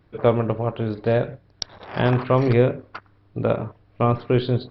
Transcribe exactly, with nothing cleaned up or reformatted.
requirement of water is there, and from here the transpiration